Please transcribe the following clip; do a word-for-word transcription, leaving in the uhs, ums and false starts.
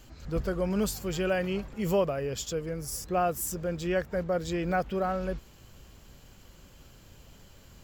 Do tego mnóstwo zieleni i woda jeszcze, więc plac będzie jak najbardziej naturalny.